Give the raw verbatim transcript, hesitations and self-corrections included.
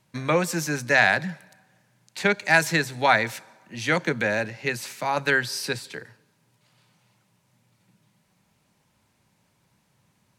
Moses' dad took as his wife Jochebed, his father's sister.